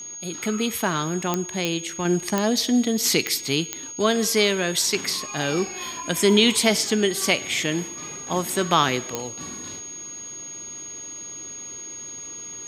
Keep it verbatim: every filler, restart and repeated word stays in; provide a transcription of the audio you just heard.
It can be found on page one thousand sixty, ten sixty of the New Testament section of the Bible.